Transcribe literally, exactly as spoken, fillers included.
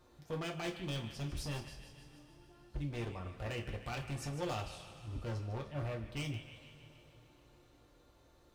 Foi mais bike mesmo, cem por cento. Primeiro, mano, pera aí, prepara que tem que ser um golaço. Lucas Moura é o Harry Kane.